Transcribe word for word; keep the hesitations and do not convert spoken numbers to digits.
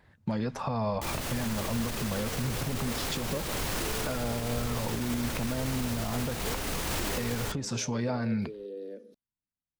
ميتها حرفيا من انضف الميات اللي انت ممكن تشوفها. آه وكمان عندك آه رخيصة شوية عن